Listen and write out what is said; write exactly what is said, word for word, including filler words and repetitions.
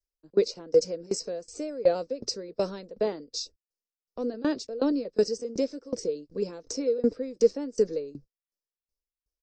which handed him his first Serie A victory behind the bench. On the match, Bologna put us in difficulty. We have to improve defensively.